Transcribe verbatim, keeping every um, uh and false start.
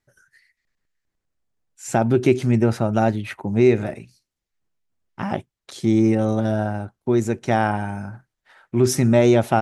Sabe o que que me deu saudade de comer, velho? Aquela coisa que a Luciméia